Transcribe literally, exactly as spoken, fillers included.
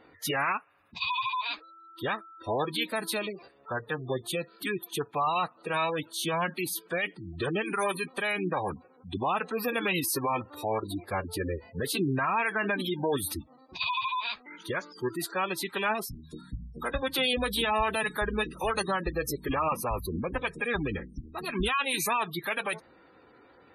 क्या क्या फौजी कर चले कट बच्चे तुच्छ पात त्राव चाटिस पेट डलन रोज ट्रेन दोन दोबार प्रेजेंट में इस सवाल फौजी कर चले मची नार गंडन की बोझ थी क्या कुतिस काल सी क्लास कट बच्चे ये मची ऑर्डर कट में ऑर्डर घंटे तक क्लास आसुन मतलब तेरे मिनट मगर म्यानी साहब जी कट बच्चे